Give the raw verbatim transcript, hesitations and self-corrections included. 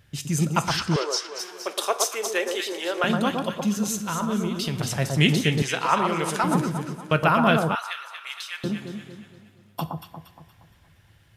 Ich diesen Absturz. Und trotzdem denke ich mir, mein Gott, ob dieses arme Mädchen, was heißt Mädchen, diese arme junge Frau, aber damals war sie ein Mädchen, ob, ob,